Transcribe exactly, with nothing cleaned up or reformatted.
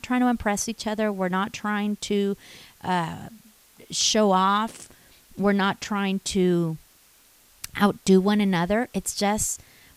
trying to impress each other. We're not trying to uh, show off. We're not trying to outdo one another. It's just